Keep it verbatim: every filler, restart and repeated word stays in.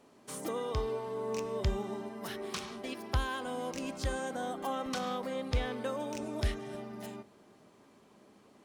So they follow each other on the wind, you know.